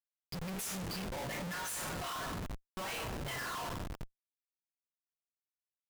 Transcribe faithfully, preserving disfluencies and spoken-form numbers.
meet some people that knock some fun right now.